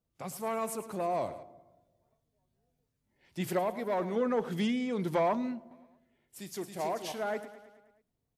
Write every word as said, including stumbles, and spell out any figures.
Das war also klar. Die Frage war nur noch, wie und wann sie zur Tat schreiten